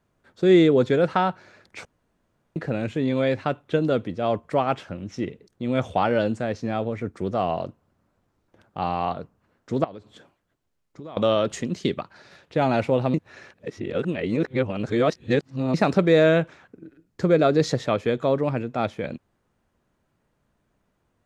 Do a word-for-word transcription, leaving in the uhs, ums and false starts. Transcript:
所以我觉得他可能是因为他真的比较抓成绩，因为华人在新加坡是主导啊、呃、主导的主导的群体吧。这样来说，他们也应该可能要你想特别特别了解小小学、高中还是大学？